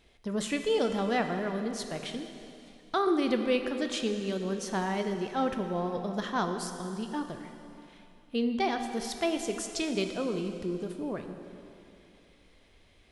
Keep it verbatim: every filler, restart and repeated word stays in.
There was revealed, however, on inspection, only the brick of the chimney on one side and the outer wall of the house on the other. In depth, the space extended only to the flooring.